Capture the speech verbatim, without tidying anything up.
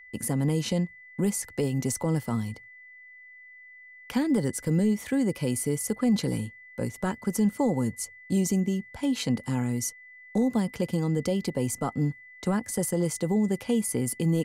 examination, risk being disqualified. Candidates can move through the cases sequentially, both backwards and forwards, using the patient arrows, or by clicking on the database button to access a list of all the cases in the